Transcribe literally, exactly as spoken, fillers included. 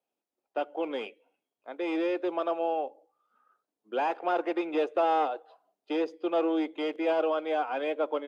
తక్కువ ఉన్నాయి. అంటే ఇదైతే మనము బ్లాక్ మార్కెటింగ్ చేస్తా చేస్తున్నారు ఈ కేటీఆర్ అని అనేక కొన్ని